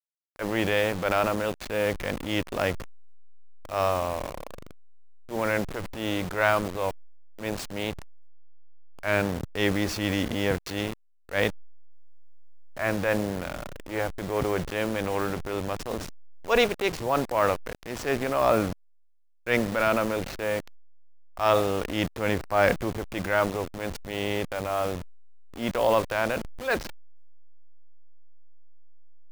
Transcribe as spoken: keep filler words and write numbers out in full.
every day banana milkshake and eat like uh, two hundred fifty grams of minced meat and A, B, C, D, E, F, G, right? And then uh, you have to go to a gym in order to build muscles. What if he takes one part of it? He says, you know, I'll drink banana milkshake, I'll eat twenty-five, two hundred fifty grams of minced meat, and I'll eat all of that, and let's